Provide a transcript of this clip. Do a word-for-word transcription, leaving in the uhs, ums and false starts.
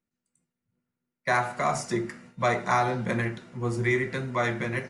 "Kafkastick" by Alan Bennett was rewritten by Bennett